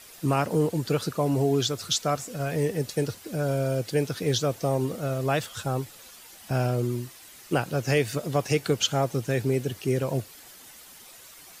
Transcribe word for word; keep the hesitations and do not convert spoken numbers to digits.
Maar om, om terug te komen, hoe is dat gestart? Uh, in, in twintig twintig is dat dan uh, live gegaan. Um, nou, dat heeft wat hiccups gehad. Dat heeft meerdere keren ook